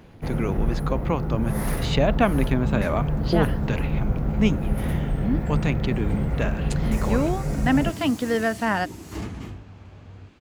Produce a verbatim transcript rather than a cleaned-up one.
To Grow, och vi ska prata om ett kärt ämne kan vi säga, va? Ja. Återhämtning. Mm. Vad tänker du där, Nicole? Jo, nej men då tänker vi väl så här att